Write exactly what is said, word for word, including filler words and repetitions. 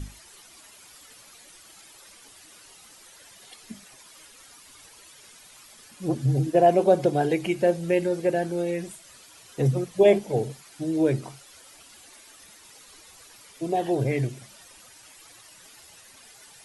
Un, un grano, cuanto más le quitas, menos grano es. Es un hueco, un hueco, un agujero.